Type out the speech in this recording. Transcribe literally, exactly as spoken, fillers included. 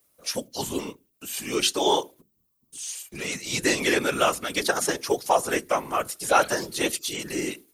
Çok uzun sürüyor işte o süreyi iyi dengelemeleri lazım. Yani geçen sene çok fazla reklam vardı ki zaten Jeff Keighley